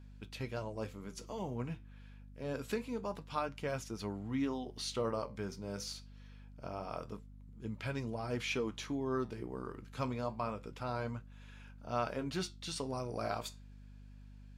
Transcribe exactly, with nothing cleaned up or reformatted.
to take on a life of its own, and thinking about the podcast as a real startup business. Uh, the impending live show tour they were coming up on at the time, uh, and just, just a lot of laughs.